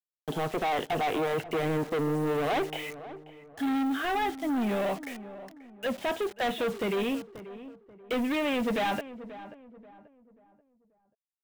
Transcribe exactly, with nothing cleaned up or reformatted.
talk about, about your experience in New York? Um, highlights in New York. It's such a special city. It really is about